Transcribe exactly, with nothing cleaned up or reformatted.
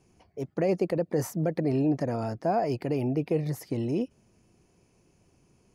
ఎప్పుడైతే ఇక్కడ press button వెళ్ళిన తర్వాత ఇక్కడ ఇండికేటర్స్కి వెళ్ళి